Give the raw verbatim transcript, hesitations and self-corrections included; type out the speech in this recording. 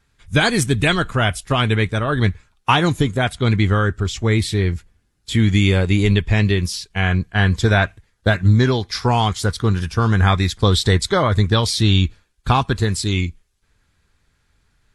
That is the Democrats trying to make that argument. I don't think that's going to be very persuasive to the uh, the independents and and to that that middle tranche that's going to determine how these closed states go. I think they'll see competency